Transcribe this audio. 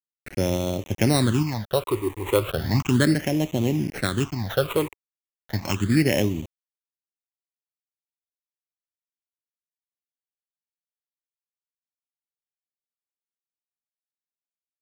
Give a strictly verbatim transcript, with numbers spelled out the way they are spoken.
ف فكانوا عمّالين ينتقدوا المسلسل، ممكن ده اللي خلّى كمان شعبية المسلسل تبقى كبيرة أوي.